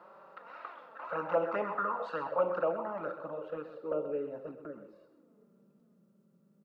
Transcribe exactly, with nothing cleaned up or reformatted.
Frente al templo se encuentra una de las cruces más bellas del país.